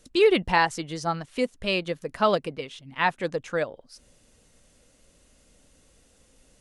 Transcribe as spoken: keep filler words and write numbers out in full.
disputed passage is on the fifth page of the Kullak edition, after the trills.